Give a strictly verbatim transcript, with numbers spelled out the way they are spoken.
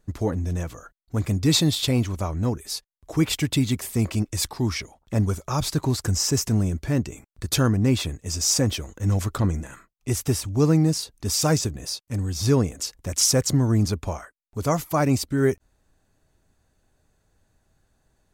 important than ever. When conditions change without notice, quick strategic thinking is crucial. And with obstacles consistently impending, determination is essential in overcoming them. It's this willingness, decisiveness, and resilience that sets Marines apart. With our fighting spirit,